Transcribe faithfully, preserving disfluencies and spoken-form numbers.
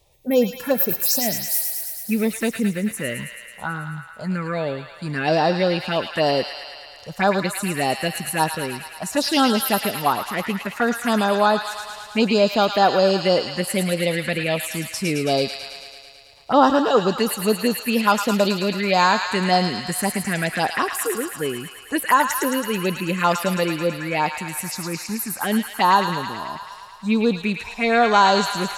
made perfect sense. You were so convincing um, in the role. You know, I, I really felt that if I were to see that, that's exactly, especially on the second watch. I think the first time I watched, maybe I felt that way, that the same way that everybody else did too. Like, oh, I don't know, would this would this be how somebody would react? And then the second time I thought, absolutely. This absolutely would be how somebody would react to the situation. This is unfathomable. You would be paralyzed with